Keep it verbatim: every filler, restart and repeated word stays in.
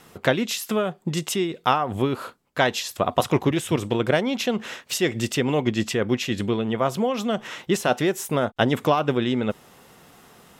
количество детей, а в их качество. А поскольку ресурс был ограничен, всех детей, много детей обучить было невозможно, и, соответственно, они вкладывали именно